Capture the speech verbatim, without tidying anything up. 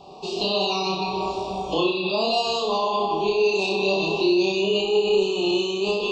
قل بلى وربي